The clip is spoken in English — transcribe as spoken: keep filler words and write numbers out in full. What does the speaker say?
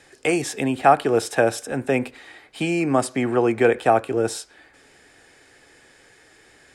ace any calculus test and think he must be really good at calculus.